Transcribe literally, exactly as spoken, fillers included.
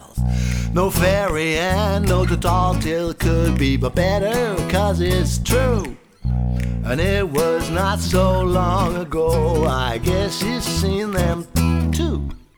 No fairy and no to talk till could be but better, cause it's true. And it was not so long ago, I guess you've seen them too.